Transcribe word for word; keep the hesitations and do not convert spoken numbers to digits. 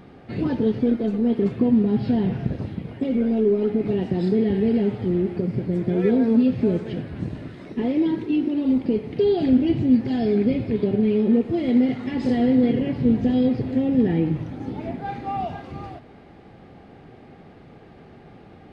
cuatrocientos metros con vallas. El primer lugar fue para Candela Vela con setenta y dos dieciocho. Además, informamos que todos los resultados de este torneo lo pueden ver a través de Resultados Online.